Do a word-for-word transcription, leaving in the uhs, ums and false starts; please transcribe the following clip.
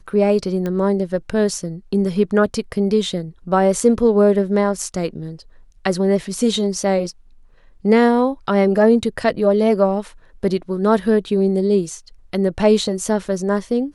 created in the mind of a person in the hypnotic condition by a simple word-of-mouth statement, as when the physician says, "Now I am going to cut your leg off, but it will not hurt you in the least," and the patient suffers nothing,